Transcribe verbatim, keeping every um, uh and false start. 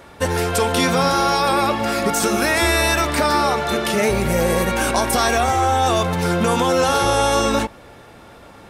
Don't give up, it's a little complicated, all tied up, no more love.